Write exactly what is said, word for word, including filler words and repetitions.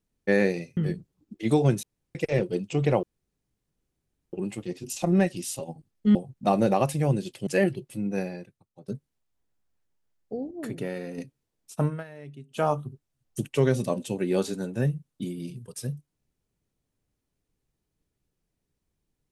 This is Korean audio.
예, 그 음, 미국은 세계 왼쪽이랑 오른쪽에 그 산맥이 있어. 음. 어, 나는 나 같은 경우는 이제 동 제일 높은 데를 갔거든. 오, 그게 산맥이 쫙 북쪽에서 남쪽으로 이어지는데 이 뭐지?